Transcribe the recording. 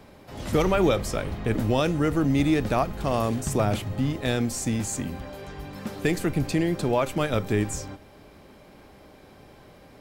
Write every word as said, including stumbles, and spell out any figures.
Go to my website at one river media dot com slash B M C C. Thanks for continuing to watch my updates.